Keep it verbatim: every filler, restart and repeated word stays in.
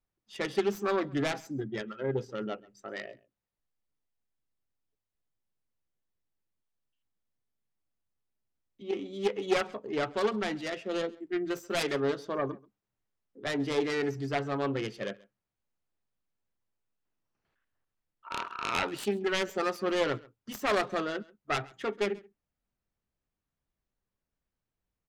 Şaşırırsın ama gülersin de bir yandan. Öyle söylerdim sana yani. Y- y- yap- yapalım bence ya. Şöyle birbirimize sırayla böyle soralım. Bence eğleniriz. Güzel zaman da geçer hep. Abi şimdi ben sana soruyorum. Bir salatalığın, bak çok garip.